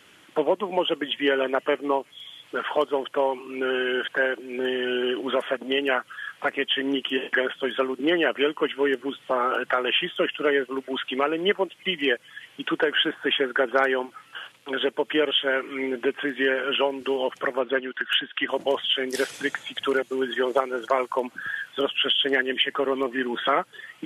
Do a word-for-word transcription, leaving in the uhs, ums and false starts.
Powodów może być wiele. Na pewno wchodzą w to, w te uzasadnienia takie czynniki jak gęstość zaludnienia, wielkość województwa, ta lesistość, która jest w lubuskim, ale niewątpliwie i tutaj wszyscy się zgadzają, że po pierwsze decyzje rządu o wprowadzeniu tych wszystkich obostrzeń, restrykcji, które były związane z walką z rozprzestrzenianiem się koronawirusa